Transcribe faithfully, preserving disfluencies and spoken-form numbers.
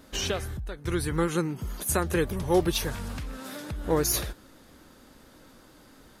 Зараз, так, друзі, ми вже в центрі Дрогобича. Ось.